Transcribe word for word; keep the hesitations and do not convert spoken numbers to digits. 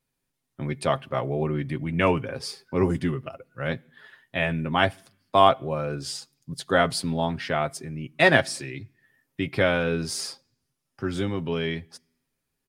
And we talked about, well, what do we do? We know this. What do we do about it, right? And my thought was, let's grab some long shots in the N F C because presumably